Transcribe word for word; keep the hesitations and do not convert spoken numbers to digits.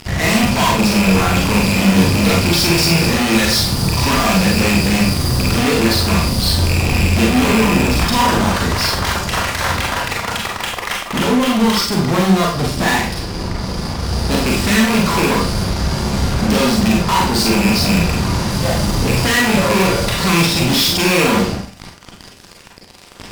And I was in the line of course, you know, productive citizens in this crowd that they think witness comes. But no one will talk about this. No one wants to bring up the fact that the family court does the opposite of this thing. The family court comes to destroy